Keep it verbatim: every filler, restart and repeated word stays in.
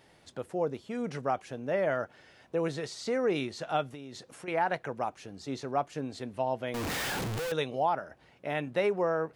Before the huge eruption there, there was a series of these phreatic eruptions, these eruptions involving boiling water. And they were